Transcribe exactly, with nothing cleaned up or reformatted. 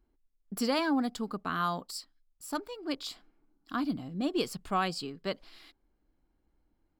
Today I want to talk about something which, I don't know, maybe it surprised you, but